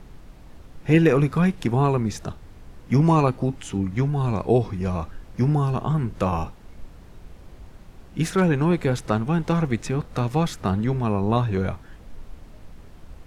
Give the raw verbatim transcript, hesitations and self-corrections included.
Heille oli kaikki valmista. Jumala kutsuu, Jumala ohjaa, Jumala antaa. Israelin oikeastaan vain tarvitsi ottaa vastaan Jumalan lahjoja.